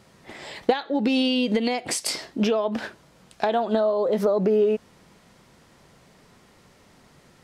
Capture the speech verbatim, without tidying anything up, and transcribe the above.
that will be the next job. I don't know if it'll be